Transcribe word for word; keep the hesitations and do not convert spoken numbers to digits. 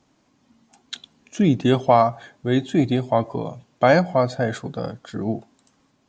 醉蝶花为醉蝶花科白花菜属的植物。